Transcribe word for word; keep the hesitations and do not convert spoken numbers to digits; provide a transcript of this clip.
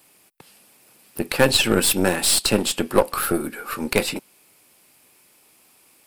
The cancerous mass tends to block food from getting